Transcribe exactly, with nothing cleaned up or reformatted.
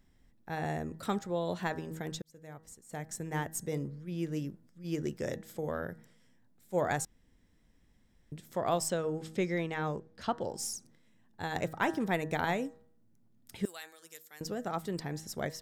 um, comfortable having friendships with the opposite sex, and that's been really, really good for for us. For also figuring out couples. Uh, if I can find a guy who I'm really good friends with, oftentimes his wife's